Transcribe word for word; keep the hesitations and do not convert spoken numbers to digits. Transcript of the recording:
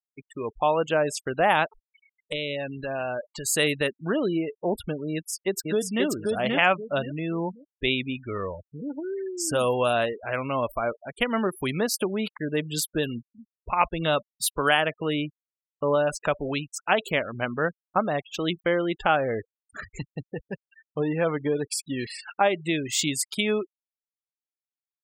to apologize for that. And uh, to say that really, ultimately, it's it's good it's, news. It's good I news, have a news. new baby girl. Woo-hoo. So uh, I don't know if I I can't remember if we missed a week or they've just been popping up sporadically the last couple weeks. I can't remember. I'm actually fairly tired. Well, you have a good excuse. I do. She's cute.